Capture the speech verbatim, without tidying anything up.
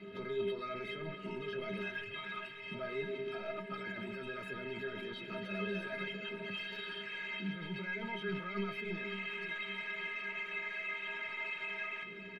Corrido toda la región, no se va a quedar. Va a ir a, a la capital de la cerámica, que es la Talavera de la Reina. Recuperaremos el programa Cine.